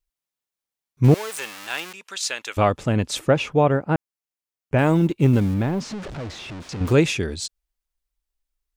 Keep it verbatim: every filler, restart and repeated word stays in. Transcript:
More than ninety percent of our planet's freshwater ice is bound in the massive ice sheets and glaciers.